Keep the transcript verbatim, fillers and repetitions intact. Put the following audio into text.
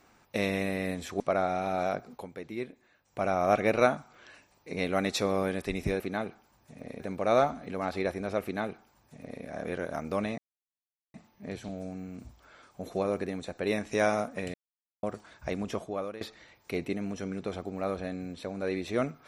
en su para competir, para dar guerra. Eh, lo han hecho en este inicio de final de eh, temporada y lo van a seguir haciendo hasta el final. Eh, a ver, Andone es un, un jugador que tiene mucha experiencia. Eh, hay muchos jugadores que tienen muchos minutos acumulados en segunda división